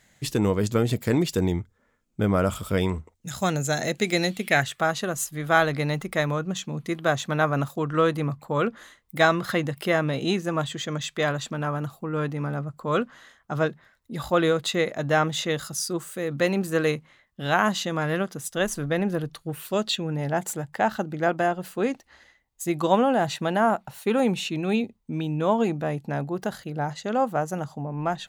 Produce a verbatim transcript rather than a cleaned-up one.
השתנו, אבל יש דברים שכן משתנים במהלך החיים. נכון, אז האפיגנטיקה, ההשפעה של הסביבה על הגנטיקה היא מאוד משמעותית בהשמנה, ואנחנו עוד לא יודעים הכל. גם חיידקי המעי זה משהו שמשפיע על השמנה, ואנחנו לא יודעים עליו הכל. אבל יכול להיות שאדם שחשוף, בין אם זה לרעש שמעלה לו את הסטרס, ובין אם זה לתרופות שהוא נאלץ לקחת בגלל בעיה רפואית, זה יגרום לו להשמנה אפילו עם שינוי מינורי בהתנהגות אכילה שלו, ואז אנחנו ממש